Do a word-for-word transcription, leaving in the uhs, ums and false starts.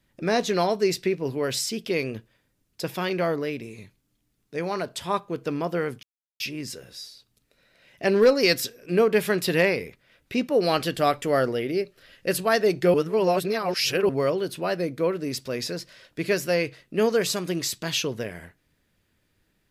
Imagine all these people who are seeking to find Our Lady. They want to talk with the mother of Jesus. And really, it's no different today. People want to talk to Our Lady. It's why they go with the world. It's why they go to these places, because they know there's something special there.